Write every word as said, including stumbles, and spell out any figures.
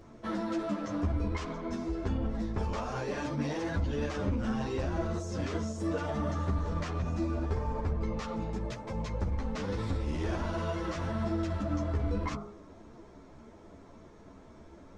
Твоя медленная звезда.